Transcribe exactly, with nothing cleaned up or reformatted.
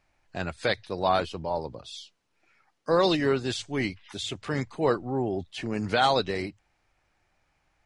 and affect the lives of all of us. Earlier this week, the Supreme Court ruled to invalidate